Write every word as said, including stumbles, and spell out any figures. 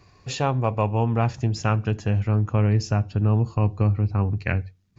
داشتم و بابام رفتیم سمت تهران کارای ثبت نام خوابگاه رو تموم کردیم.